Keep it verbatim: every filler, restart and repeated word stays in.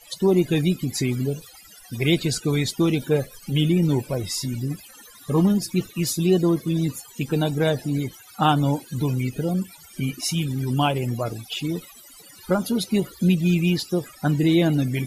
историка Вики Циглер, греческого историка Мелину Пайсиду, румынских исследовательниц иконографии Анну Думитрон и Сильвию Марин Баруччи, французских медиевистов Андриана Белькова,